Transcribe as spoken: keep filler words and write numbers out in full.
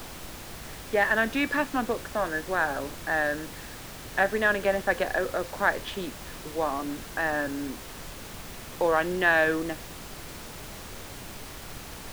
Yeah, and I do pass my books on as well. Um, every now and again, if I get a, a quite a cheap one, um, or I know